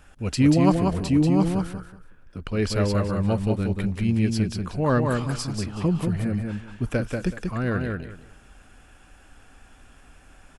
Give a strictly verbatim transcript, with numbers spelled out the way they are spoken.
What do you offer? What do you offer? The place, however, muffled in convenience and decorum, constantly hummed for him with that thick irony.